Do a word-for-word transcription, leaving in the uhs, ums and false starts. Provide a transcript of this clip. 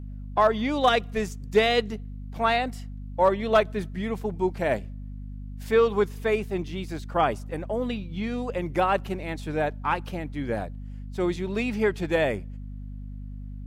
Are you like this dead plant, or are you like this beautiful bouquet filled with faith in Jesus Christ? And only you and God can answer that. I can't do that. So as you leave here today,